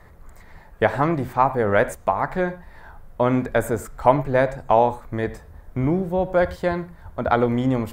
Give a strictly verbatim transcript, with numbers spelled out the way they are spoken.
Wir haben die Farbe Red Sparkle und es ist komplett auch mit Nuvo-Böckchen und Aluminium